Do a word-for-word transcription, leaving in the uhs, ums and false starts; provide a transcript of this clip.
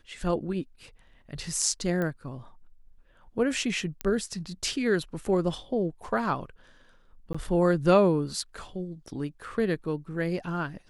She felt weak and hysterical. What if she should burst into tears before the whole crowd, before those coldly critical gray eyes?